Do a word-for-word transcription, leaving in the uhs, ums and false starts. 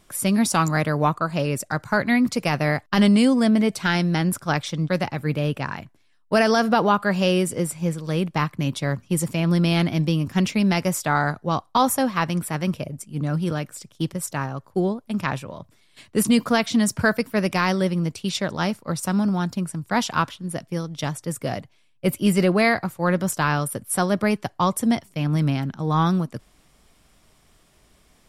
singer-songwriter Walker Hayes are partnering together on a new limited-time men's collection for the everyday guy. What I love about Walker Hayes is his laid-back nature. He's a family man and being a country megastar while also having seven kids. You know he likes to keep his style cool and casual. This new collection is perfect for the guy living the t-shirt life or someone wanting some fresh options that feel just as good. It's easy to wear, affordable styles that celebrate the ultimate family man along with the